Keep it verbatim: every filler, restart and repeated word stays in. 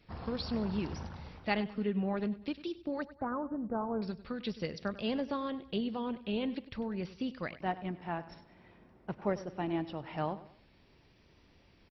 personal use. That included more than fifty-four thousand dollars of purchases from Amazon, Avon, and Victoria's Secret. That impacts, of course, the financial health